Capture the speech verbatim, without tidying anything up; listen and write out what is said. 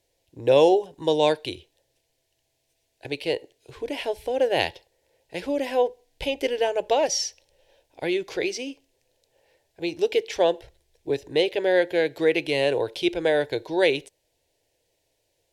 No malarkey. I mean, can, who the hell thought of that? And who the hell painted it on a bus? Are you crazy? I mean, look at Trump with Make America Great Again or Keep America Great.